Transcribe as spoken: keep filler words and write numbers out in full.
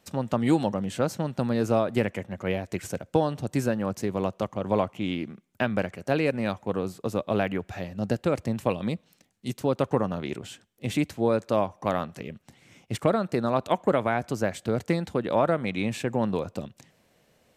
Azt mondtam, jó magam is azt mondtam, hogy ez a gyerekeknek a játékszere pont. Ha tizennyolc év alatt akar valaki embereket elérni, akkor az, az a legjobb hely. Na de történt valami. Itt volt a koronavírus, és itt volt a karantén. És karantén alatt akkora változás történt, hogy arra még én se gondoltam.